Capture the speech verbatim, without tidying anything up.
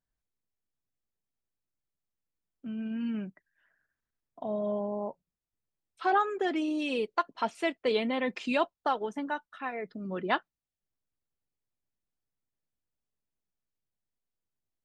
음, 어, 사람들이 딱 봤을 때 얘네를 귀엽다고 생각할 동물이야?